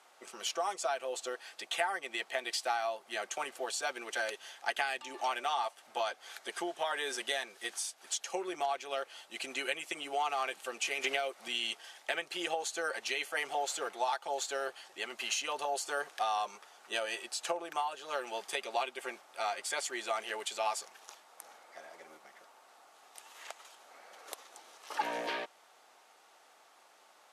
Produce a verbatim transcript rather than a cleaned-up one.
from a strong side holster to carrying in the appendix style, you know, twenty-four seven, which I, I kind of do on and off. But the cool part is, again, it's it's totally modular. You can do anything you want on it, from changing out the M and P holster, a J-frame holster, a Glock holster, the M and P Shield holster. Um, you know, it, it's totally modular, and we'll take a lot of different uh, accessories on here, which is awesome. I gotta, I gotta move my truck.